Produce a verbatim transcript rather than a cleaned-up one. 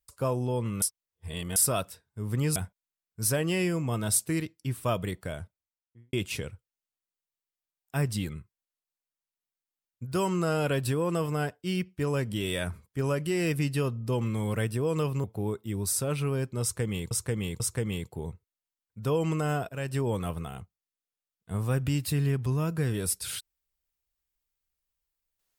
колонна, имя сад, внизу, за нею монастырь и фабрика. Вечер. Один. Домна Родионовна и Пелагея. Пелагея ведет Домну Родионовну и усаживает на скамейку, скамейку, скамейку. Домна Родионовна. В обители благовест.